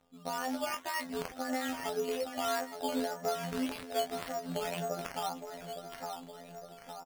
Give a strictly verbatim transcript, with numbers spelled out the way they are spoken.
बालुवाका ढुङ्गाहरूले पार्कको लगानी प्रदूषण बढेको छ।